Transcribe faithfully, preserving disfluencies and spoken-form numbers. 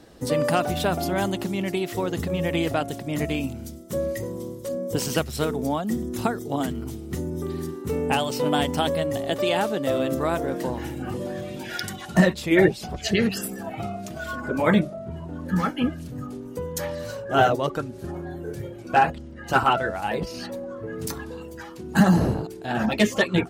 It's in coffee shops around the community, for the community, about the community. This is episode one, part one. Allison and I talking at the Avenue in Broad Ripple. Uh, cheers. Cheers. Good morning. Good morning. Uh, welcome back to Hotter Ice. Um, I guess technic-